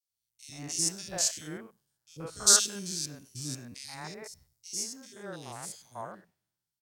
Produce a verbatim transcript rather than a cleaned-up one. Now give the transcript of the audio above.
And isn't that true? The person who's an, who's an addict, isn't their life hard?